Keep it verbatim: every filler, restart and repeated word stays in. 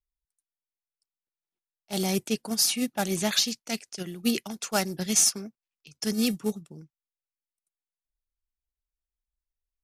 Elle a été conçue par les architectes Louis-Antoine Bresson et Tony Bourbon.